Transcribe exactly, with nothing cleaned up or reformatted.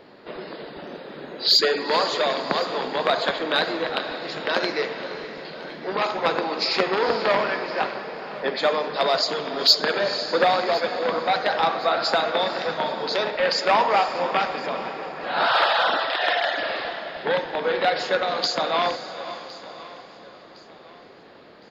سه ماه چهار ماه دو ماه بچه‌شو ندیده، عزیزشو ندیده، اون وقت اومده بود شنون داره میزد. امشب هم توسل مسلمه، خدایا به قربت اول سرباز امام حسین اسلام را قربت بزانه. گفت عبیدش چرا سلام